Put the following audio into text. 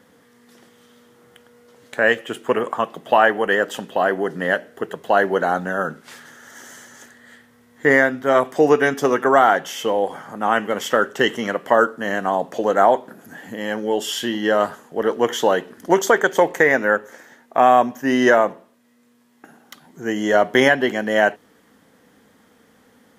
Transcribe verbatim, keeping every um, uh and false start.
Okay, just put a hunk of plywood, add some plywood in that, put the plywood on there, and, and uh, pull it into the garage. So now I'm going to start taking it apart, and I'll pull it out, and we'll see uh, what it looks like. Looks like it's okay in there. Um, the uh, the uh, banding in that